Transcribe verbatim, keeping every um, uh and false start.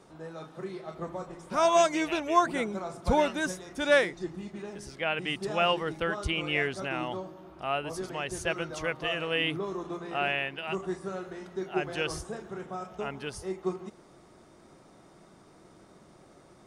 How long have you been working toward this today? This has got to be twelve or thirteen years now. Uh, this is my seventh trip to Italy, uh, and I'm, I'm just, I'm just